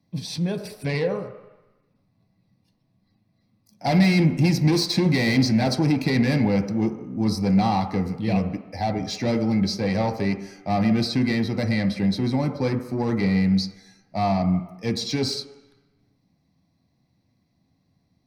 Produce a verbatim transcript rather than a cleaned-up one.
Smith fair? I mean, he's missed two games, and that's what he came in with, was the knock of you yeah. know having struggling to stay healthy. Um, he missed two games with a hamstring, so he's only played four games. Um, it's just